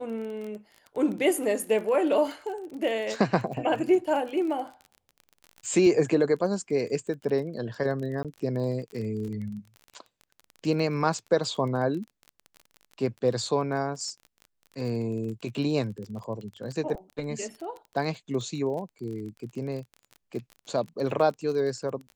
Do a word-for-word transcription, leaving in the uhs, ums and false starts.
un, un business de vuelo de Madrid a Lima. Sí, es que lo que pasa es que este tren, el Jaime Mingan, tiene, eh, tiene más personal que personas, eh, que clientes, mejor dicho. Este Oh, tren ¿y es eso? tan exclusivo que, que tiene, que, o sea, el ratio debe ser